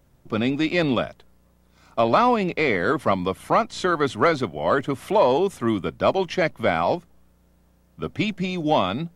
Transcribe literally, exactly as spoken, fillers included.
Opening the inlet, allowing air from the front service reservoir to flow through the double check valve, the P P one,